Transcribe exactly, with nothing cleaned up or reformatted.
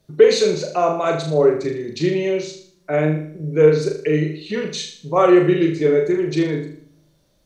Patients are much more heterogeneous, and there's a huge variability and heterogeneity